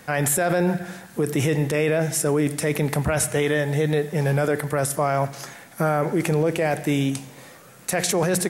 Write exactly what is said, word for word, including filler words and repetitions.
nine seven with the hidden data. So we've taken compressed data and hidden it in another compressed file. Uh, we can look at the textual histogram.